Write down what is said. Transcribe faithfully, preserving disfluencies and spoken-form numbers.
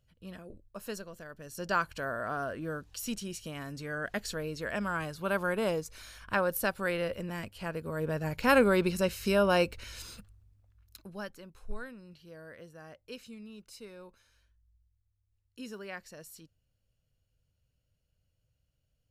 you know, a physical therapist, a doctor, uh, your C T scans, your x-rays, your M R Is, whatever it is, I would separate it in that category by that category, because I feel like what's important here is that if you need to easily access C T